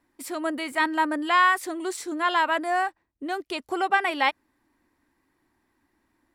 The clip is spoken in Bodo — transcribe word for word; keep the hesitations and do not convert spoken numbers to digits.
सोमोन्दै जानला मोनला सोंलु सोङालाबानो नों केकखौल' बानायलाय।